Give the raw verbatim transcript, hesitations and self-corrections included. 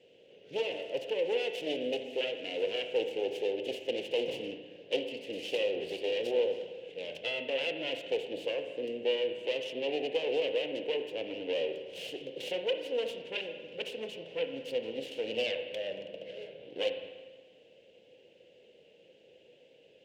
Yeah, it's great. We're actually in mid-flight now. We're halfway through a tour. We just finished eighty-two shows. Yeah, well, yeah. Um, but I had a nice Christmas off and uh, fresh and ready to go. Yeah, we're having a great time on the road. So, so what is the most important, what's the most important thing in this for you now? Um, like,